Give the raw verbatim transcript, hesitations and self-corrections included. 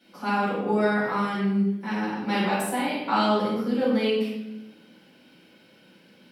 cloud or on uh, my website. I'll include a link